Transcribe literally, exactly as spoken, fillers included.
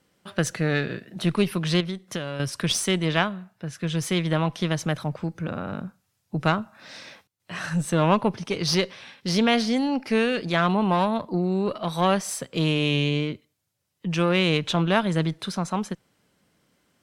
Parce que du coup, il faut que j'évite euh, ce que je sais déjà, parce que je sais évidemment qui va se mettre en couple euh, ou pas. C'est vraiment compliqué. J'ai, j'imagine qu'il y a un moment où Ross et Joey et Chandler, ils habitent tous ensemble. C'est...